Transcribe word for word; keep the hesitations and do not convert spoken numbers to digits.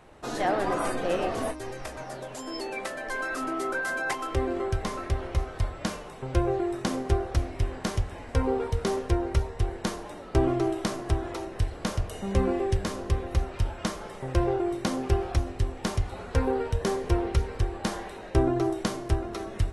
Shell in the States.